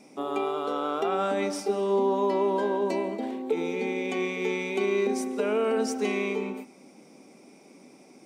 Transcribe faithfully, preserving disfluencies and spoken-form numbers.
My soul is thirsting